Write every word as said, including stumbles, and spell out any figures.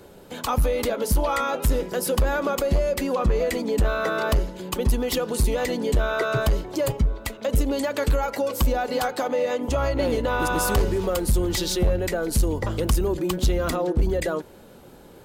I feel ya me swat and so bear my baby wa me in your night. Me to me show busu in your night. Yeah. Eti me nyaka crack off ya de aka me enjoy in your night. Miss you be man so she she and dance so. Yenti no be nche ya how be nya down.